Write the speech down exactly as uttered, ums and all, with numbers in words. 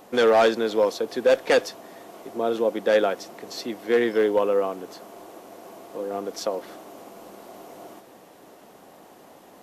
on the horizon as well. So to that cat, it might as well be daylight. It can see very, very well around it, or around itself.